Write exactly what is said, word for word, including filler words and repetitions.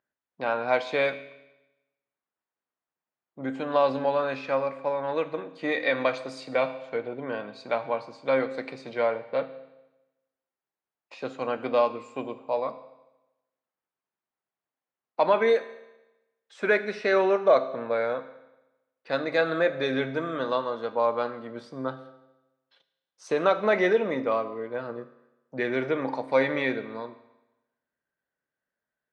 Yani her şeye bütün lazım olan eşyaları falan alırdım ki en başta silah söyledim yani. Silah varsa silah yoksa kesici aletler. İşte sonra gıdadır, sudur falan. Ama bir sürekli şey olurdu aklımda ya. Kendi kendime hep delirdim mi lan acaba ben gibisinden. Senin aklına gelir miydi abi böyle hani delirdim mi kafayı mı yedim lan?